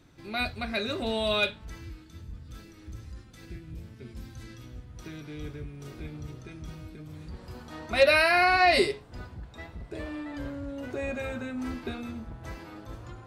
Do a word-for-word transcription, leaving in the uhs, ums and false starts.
มามาหาเรื่องโหดไม่ได้